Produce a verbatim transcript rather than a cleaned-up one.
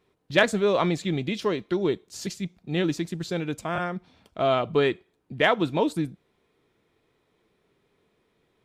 Jacksonville, I mean, excuse me, Detroit threw it sixty, nearly sixty percent of the time, uh, but that was mostly